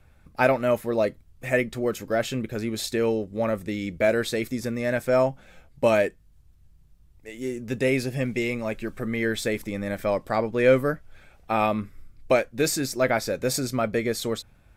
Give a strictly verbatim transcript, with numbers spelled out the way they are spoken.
I don't know if we're like heading towards regression because he was still one of the better safeties in the N F L, but the days of him being like your premier safety in the N F L are probably over. Um, but this is, like I said, this is my biggest source.